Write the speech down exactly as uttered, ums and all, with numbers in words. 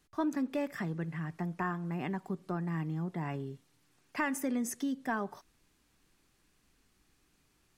พร้อมทั้งแก้ไขปัญหาต่างๆในอนาคตต่อหน้าแนวใดท่านเซเลนสกี้กล่าว